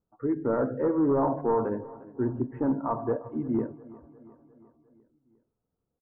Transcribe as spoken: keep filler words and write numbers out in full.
prepared everyone for the reception of the idiot.